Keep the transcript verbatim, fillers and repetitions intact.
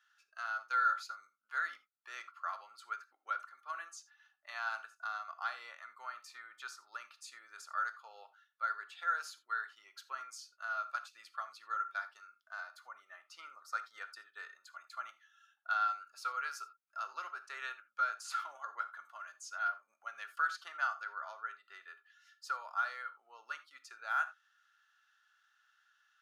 uh, there are some very big problems with web components, and um, I am going to just link to this article by Rich Harris where he explains uh, a bunch of these problems. He wrote it back in uh, twenty nineteen. Looks like he updated it in twenty twenty. Um, so it is a little bit dated, but so are web components. Uh, when they first came out, they were already dated. So I will link you to that.